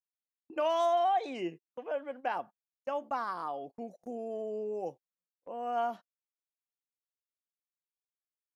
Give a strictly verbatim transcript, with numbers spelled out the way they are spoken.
น้อยเขาเป็นเป็นแบบเจ้าบ่าวคูลๆเออ